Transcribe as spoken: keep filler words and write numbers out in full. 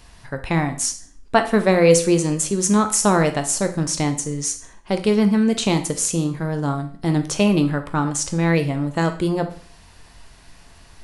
her parents, but for various reasons he was not sorry that circumstances had given him the chance of seeing her alone and obtaining her promise to marry him without being a